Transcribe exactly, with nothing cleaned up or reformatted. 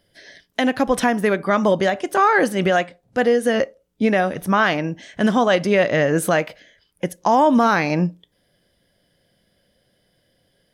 And a couple times they would grumble, be like, it's ours. And he'd be like, but is it, you know, it's mine. And the whole idea is like, it's all mine.